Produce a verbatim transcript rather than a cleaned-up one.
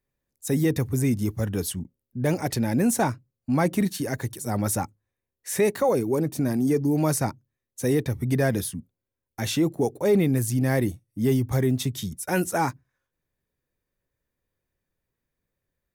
sai ya tafi zai jefar da su, don a tunaninsa makirci aka kitsa masa, sai kawai wani tunani ya zo masa sai ya tafi gida da su, ashe kuwa ƙwai ne na zinare, ya yi farin ciki tsantsa.